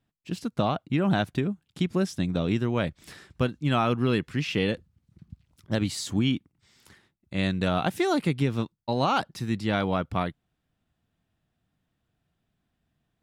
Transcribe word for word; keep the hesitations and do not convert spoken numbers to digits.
Just a thought. You don't have to. Keep listening, though, either way. But, you know, I would really appreciate it. That'd be sweet. And uh, I feel like I give a, a lot to the D I Y podcast.